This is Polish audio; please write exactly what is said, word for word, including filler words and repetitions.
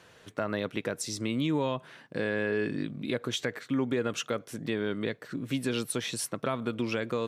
w danej aplikacji zmieniło. Jakoś tak lubię na przykład, nie wiem, jak widzę, że coś jest naprawdę dużego,